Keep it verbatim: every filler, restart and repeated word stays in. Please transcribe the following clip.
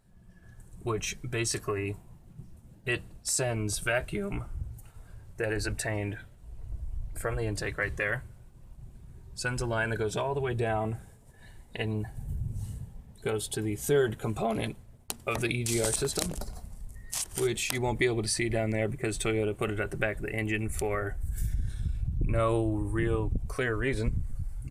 which basically it sends vacuum that is obtained from the intake right there, sends a line that goes all the way down and goes to the third component of the E G R system, which you won't be able to see down there because Toyota put it at the back of the engine for no real clear reason.